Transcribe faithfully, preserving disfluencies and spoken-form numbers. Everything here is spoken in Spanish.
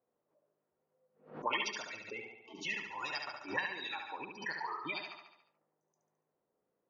Políticamente, Guillermo era partidario de la política colonial.